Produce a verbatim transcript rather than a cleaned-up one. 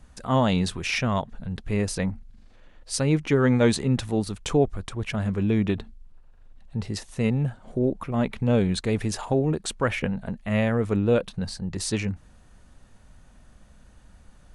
His eyes were sharp and piercing, save during those intervals of torpor to which I have alluded, and his thin, hawk-like nose gave his whole expression an air of alertness and decision.